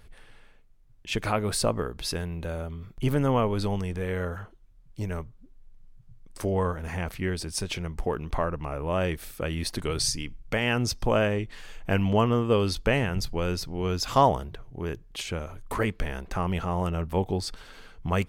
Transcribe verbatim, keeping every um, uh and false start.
Chicago suburbs. And um, even though I was only there, you know, four and a half years, it's such an important part of my life. I used to go see bands play, and one of those bands was was Holland, which uh, great band. Tommy Holland on vocals, Mike